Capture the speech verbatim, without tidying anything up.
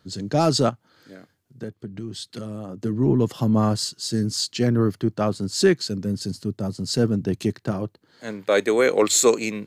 was in Gaza, yeah. that produced uh, the rule of Hamas since January of two thousand six, and then since two thousand seven they kicked out. And by the way, also in